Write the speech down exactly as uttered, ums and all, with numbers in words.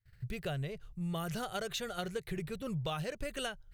शिक्षिकेने माझा आरक्षण अर्ज खिडकीतून बाहेर फेकला.